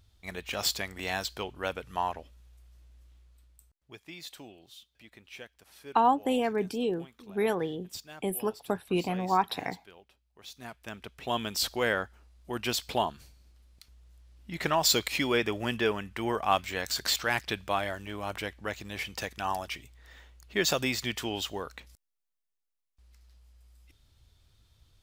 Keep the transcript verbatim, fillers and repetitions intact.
and adjusting the as-built Revit model. With these tools, you can check the fit All they ever do, the really, is look for food and water. Or snap them to plumb and square, or just plumb. You can also Q A the window and door objects extracted by our new object recognition technology. Here's how these new tools work.